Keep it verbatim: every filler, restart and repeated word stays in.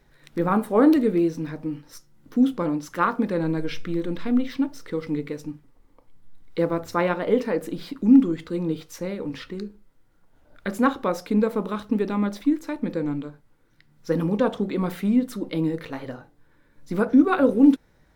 Wir waren Freunde gewesen, hatten Fußball und Skat miteinander gespielt und heimlich Schnapskirschen gegessen. Er war zwei Jahre älter als ich, undurchdringlich, zäh und still. Als Nachbarskinder verbrachten wir damals viel Zeit miteinander. Seine Mutter trug immer viel zu enge Kleider. Sie war überall rund